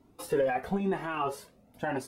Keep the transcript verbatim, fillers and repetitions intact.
Today I cleaned the house trying to